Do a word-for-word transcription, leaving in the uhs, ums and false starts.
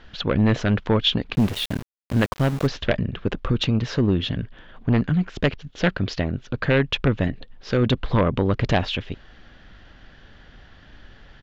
were in this unfortunate condition, and the club was threatened with approaching dissolution, when an unexpected circumstance occurred to prevent so deplorable a catastrophe.